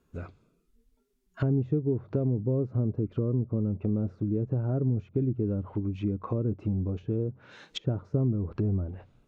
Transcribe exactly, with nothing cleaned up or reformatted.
همیشه گفتم و باز هم تکرار میکنم که مسئولیت هر مشکلی که در خروجی کار تیم باشه شخصا به عهده منه.